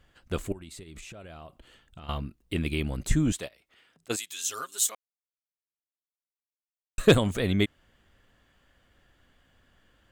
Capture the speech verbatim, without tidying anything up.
the forty save shutout um, in the game on Tuesday. Does he deserve the start? and he made